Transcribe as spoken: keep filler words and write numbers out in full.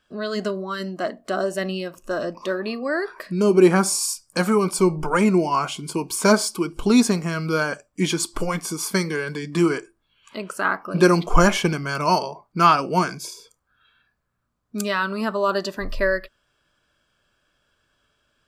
really the one that does any of the dirty work. No, but he has everyone so brainwashed and so obsessed with pleasing him that he just points his finger and they do it. Exactly. They don't question him at all. Not at once. Yeah, and we have a lot of different characters.